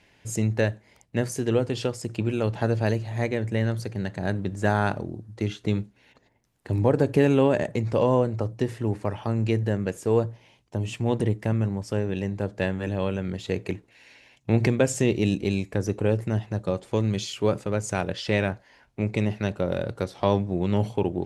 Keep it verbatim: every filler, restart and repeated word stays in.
بس انت نفس دلوقتي الشخص الكبير لو اتحدف عليك حاجة بتلاقي نفسك انك قاعد بتزعق وبتشتم. كان برضك كده اللي هو انت اه انت الطفل وفرحان جدا، بس هو انت مش مدرك كم المصايب اللي انت بتعملها ولا المشاكل. ممكن بس ال ال كذكرياتنا احنا كأطفال مش واقفة بس على الشارع. ممكن احنا ك- كأصحاب ونخرج